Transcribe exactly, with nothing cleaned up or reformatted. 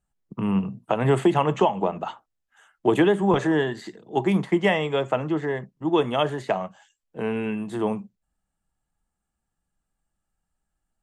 嗯，反正就非常的壮观吧。我觉得，如果是我给你推荐一个，反正就是，如果你要是想，嗯，这种